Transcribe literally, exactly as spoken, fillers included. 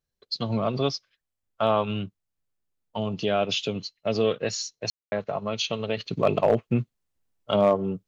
Das ist noch ein anderes. Ähm, und ja, das stimmt. Also es, es war ja damals schon recht überlaufen. Ähm,